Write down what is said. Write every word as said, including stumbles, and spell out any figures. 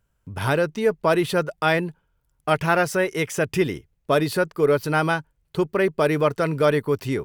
भारतीय परिषद ऐन अठार सय एकसट्ठीले परिषदको रचनामा थुप्रै परिवर्तन गरेको थियो।